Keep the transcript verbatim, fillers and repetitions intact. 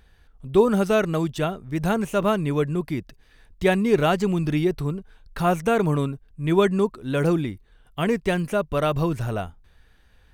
दोन हजार नऊच्या विधानसभा निवडणुकीत त्यांनी राजमुंद्री येथून खासदार म्हणून निवडणूक लढवली आणि त्यांचा पराभव झाला.